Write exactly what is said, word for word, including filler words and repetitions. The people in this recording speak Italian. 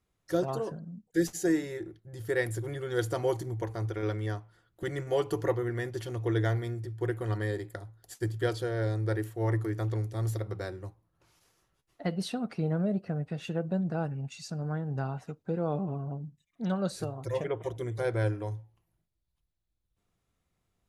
Che altro, te sei di Firenze, quindi l'università è molto più importante della mia, quindi molto probabilmente c'hanno collegamenti pure con l'America. Se ti piace andare fuori così tanto lontano sarebbe bello. Eh, diciamo che in America mi piacerebbe andare, non ci sono mai andato, però non lo Se so, trovi cioè, l'opportunità è bello.